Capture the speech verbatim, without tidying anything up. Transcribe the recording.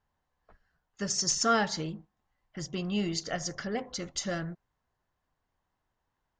The Society has been used as a collective term